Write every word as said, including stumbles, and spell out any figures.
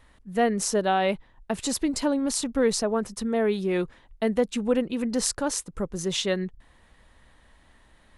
Then, said I, I've just been telling Mister Bruce I wanted to marry you, and that you wouldn't even discuss the proposition.